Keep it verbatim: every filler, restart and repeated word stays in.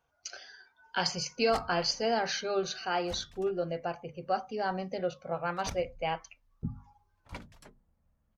Asistió al Cedar Shoals High School donde participó activamente en los programas de teatro.